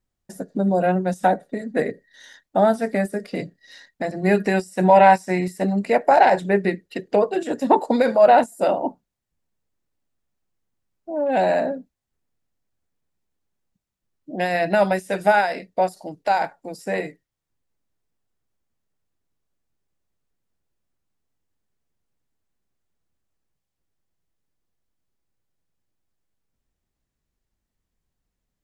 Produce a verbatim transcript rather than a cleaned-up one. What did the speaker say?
Está comemorando o aniversário do filho dele. Onde é que é isso aqui? Mas, meu Deus, se você morasse aí, você não quer parar de beber, porque todo dia tem uma comemoração. É, é, não, mas você vai? Posso contar com você?